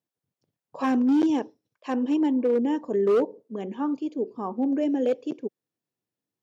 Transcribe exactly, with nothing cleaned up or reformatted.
ความเงียบทำให้มันดูน่าขนลุกเหมือนห้องที่ถูกห่อหุ้มด้วยเมล็ดที่ถูก